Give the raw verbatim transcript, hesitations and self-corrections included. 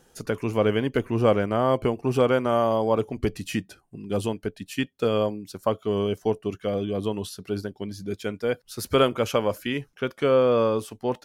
Steaua Cluj va reveni pe Cluj Arena, pe un Cluj Arena oarecum peticit, un gazon peticit, se fac eforturi ca gazonul să se prezinte în condiții decente. Să sperăm că așa va fi. Cred că suport